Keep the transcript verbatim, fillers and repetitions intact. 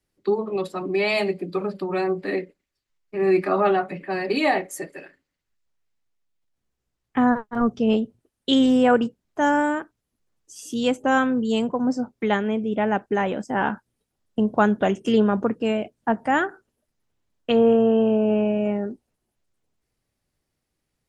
turnos también, distintos restaurantes eh, dedicados a la pescadería, etcétera. Ah, ok. Y ahorita sí estaban bien como esos planes de ir a la playa, o sea, en cuanto al clima, porque acá eh,